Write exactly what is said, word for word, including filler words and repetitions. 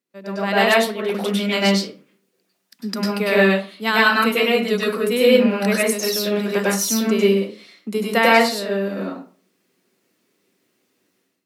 d'emballage pour les produits ménagers. Donc, il euh, y a un intérêt des deux côtés, mais on reste sur une répartition des, des tâches euh,